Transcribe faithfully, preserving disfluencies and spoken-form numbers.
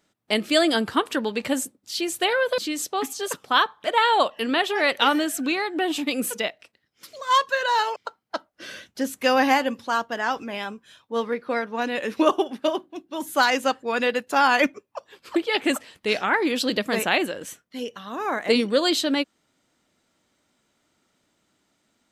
and feeling uncomfortable because she's there with her. She's supposed to just plop it out and measure it on this weird measuring stick. Plop it out. Just go ahead and plop it out, ma'am. We'll record one. At, we'll, we'll we'll size up one at a time. Well, yeah, because they are usually different they, sizes. They are. They and really should make